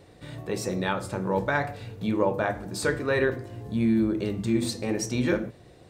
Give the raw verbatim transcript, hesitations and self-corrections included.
They say now it's time to roll back. You roll back with the circulator, you induce anesthesia.